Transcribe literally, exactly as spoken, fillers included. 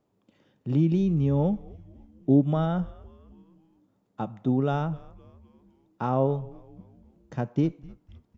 Lily Neo Umar Abdullah Al Khatib